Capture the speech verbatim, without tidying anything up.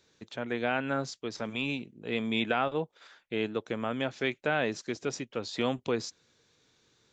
echarle ganas. Pues a mí, en mi lado, eh, lo que más me afecta es que esta situación, pues